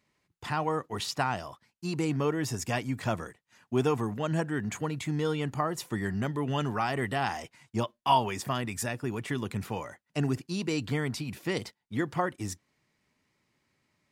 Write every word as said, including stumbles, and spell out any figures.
Power or style, eBay Motors has got you covered. With over one hundred twenty-two million parts for your number one ride or die, you'll always find exactly what you're looking for. And with eBay Guaranteed Fit, your part is